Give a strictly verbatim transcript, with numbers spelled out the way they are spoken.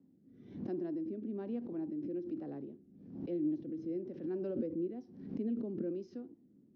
tanto en atención primaria como en atención hospitalaria. El, nuestro presidente, Fernando López Miras, tiene el compromiso